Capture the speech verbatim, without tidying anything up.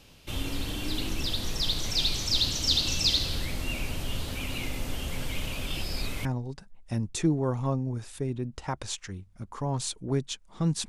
And two were hung with faded tapestry, across which huntsmen